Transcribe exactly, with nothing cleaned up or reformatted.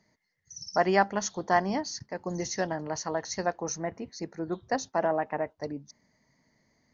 Variables cutànies que condicionen la selecció de cosmètics i productes per a la caracterització.